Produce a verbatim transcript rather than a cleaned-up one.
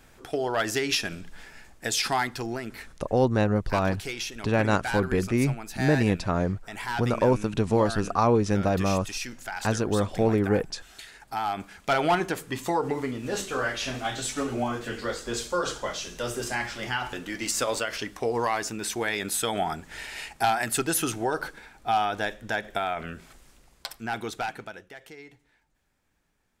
polarization as trying to link. The old man replied, "Did I not forbid thee? Many a time, when the oath of divorce was always in thy mouth, as it were holy writ." Um, but I wanted to, before moving in this direction, I just really wanted to address this first question. Does this actually happen? Do these cells actually polarize in this way, and so on? Uh, and so this was work uh, that, that um, now goes back about a decade.